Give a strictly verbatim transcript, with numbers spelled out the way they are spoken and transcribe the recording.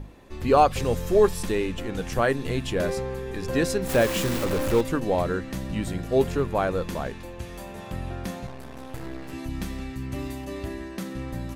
The optional fourth stage in the Trident H S is disinfection of the filtered water using ultraviolet light.